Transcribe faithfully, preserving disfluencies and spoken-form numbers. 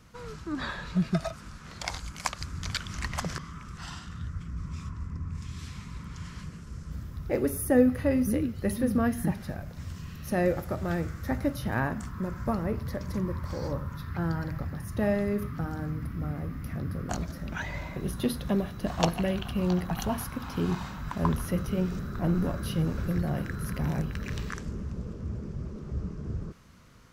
It was so cosy. This was my setup. So I've got my Trekker chair, my bike tucked in the porch, and I've got my stove and my candle lantern. It was just a matter of making a flask of tea and sitting and watching the night sky.